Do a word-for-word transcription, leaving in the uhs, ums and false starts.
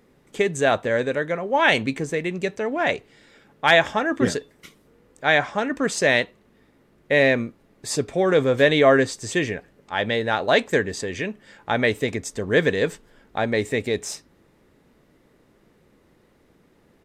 kids out there that are going to whine because they didn't get their way. I one hundred percent, yeah. I one hundred percent am supportive of any artist's decision. I may not like their decision. I may think it's derivative. I may think it's